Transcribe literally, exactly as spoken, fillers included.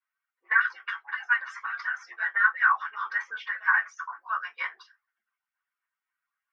Nach dem Tode seines Vaters übernahm er auch noch dessen Stelle als Kurregent.